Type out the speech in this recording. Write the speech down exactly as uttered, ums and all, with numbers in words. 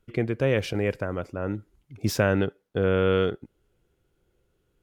egyébként teljesen értelmetlen, hiszen ö,